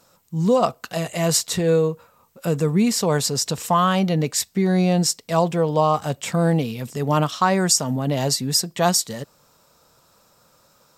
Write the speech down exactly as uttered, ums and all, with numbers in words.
look as to uh, the resources to find an experienced elder law attorney if they want to hire someone, as you suggested.